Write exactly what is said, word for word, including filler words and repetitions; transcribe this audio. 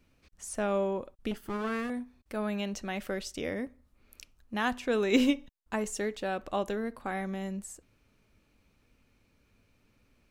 So before going into my first year, naturally, I search up all the requirements.